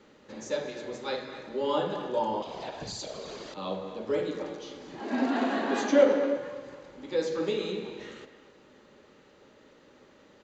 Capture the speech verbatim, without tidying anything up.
in the seventies was like one long episode of the Brady Bunch. It's true. Because for me,